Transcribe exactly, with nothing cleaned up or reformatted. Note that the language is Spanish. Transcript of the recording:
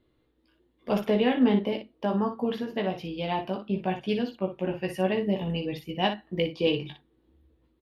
Posteriormente, tomó cursos de bachillerato impartidos por profesores de la Universidad de Yale.